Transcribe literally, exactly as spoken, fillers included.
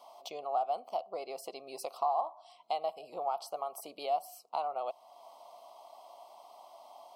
June eleventh at Radio City Music Hall, and I think you can watch them on C B S. I don't know what